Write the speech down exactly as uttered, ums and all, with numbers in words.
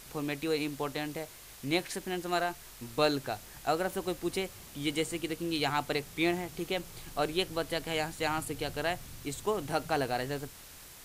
Formative और important है। Next friends हमारा बल का, अगर आपसे कोई पूछे कि ये जैसे कि देखेंगे यहाँ पर एक पेड़ है, ठीक है, और ये एक बच्चा क्या है यहाँ से यहाँ से क्या कर रहा है, इसको धक्का लगा रहा है, जैसे